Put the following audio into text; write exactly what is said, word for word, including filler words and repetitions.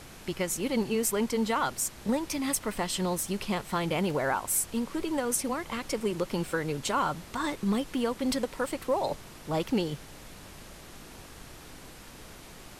Because you didn't use LinkedIn Jobs. LinkedIn has professionals you can't find anywhere else, including those who aren't actively looking for a new job, but might be open to the perfect role, like me.